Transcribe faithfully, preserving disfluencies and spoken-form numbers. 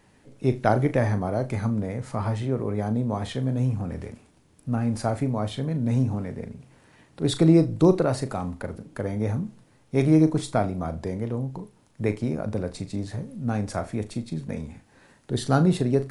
एक टारगेट है हमारा कि हमने फ़हाशी और उरियानी मुआशरे में नहीं होने देनी, नाइंसाफ़ी मुआशरे में नहीं होने देनी। तो इसके लिए दो तरह से काम कर करेंगे हम। एक ये कि कुछ तालीमात देंगे लोगों को, देखिए अदल अच्छी चीज़ है, नाइंसाफ़ी अच्छी चीज़ नहीं है। तो इस्लामी शरीयत